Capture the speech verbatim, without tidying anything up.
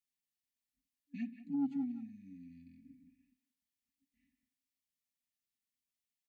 え、こんにちは。